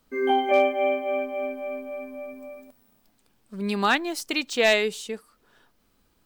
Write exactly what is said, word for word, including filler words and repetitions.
Внимание встречающих!